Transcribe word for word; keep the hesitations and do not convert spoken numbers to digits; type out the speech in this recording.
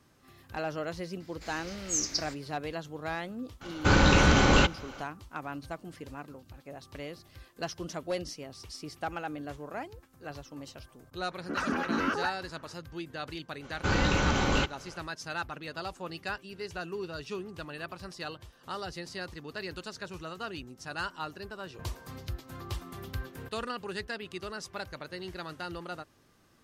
Aleshores és important revisar bé l'esborrany i consultar abans de confirmar-lo, perquè després les conseqüències, si està malament l'esborrany, les assumeixes tu. La presentació es va realitzar des del passat vuit d'abril per internet, el sis de maig serà per via telefònica i des de l'u de juny de manera presencial a l'Agència Tributària. En tots els casos la data límit serà el trenta de juny. Torna el projecte Viquitones Prat, que pretén incrementar el nombre de